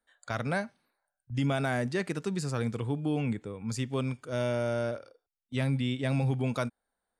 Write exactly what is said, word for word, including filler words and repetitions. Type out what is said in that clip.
Karena di mana aja kita tuh bisa saling terhubung gitu. Meskipun uh, yang di yang menghubungkan